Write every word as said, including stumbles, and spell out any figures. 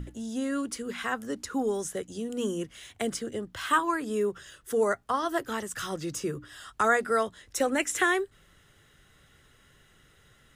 you to have the tools that you need and to empower you for all that God has called you to. All right, girl, till next time.